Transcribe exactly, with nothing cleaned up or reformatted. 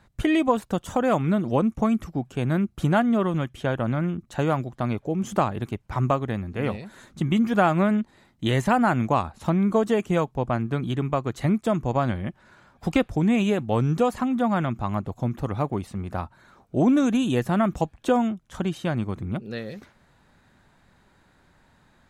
필리버스터 철회 없는 원포인트 국회는 비난 여론을 피하려는 자유한국당의 꼼수다 이렇게 반박을 했는데요. 네. 지금 민주당은 예산안과 선거제 개혁 법안 등 이른바 그 쟁점 법안을 국회 본회의에 먼저 상정하는 방안도 검토를 하고 있습니다. 오늘이 예산안 법정 처리 시한이거든요. 네.